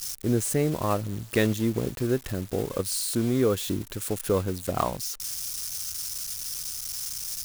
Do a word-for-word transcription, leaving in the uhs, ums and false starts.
In the same autumn, Genji went to the temple of Sumiyoshi to fulfill his vows.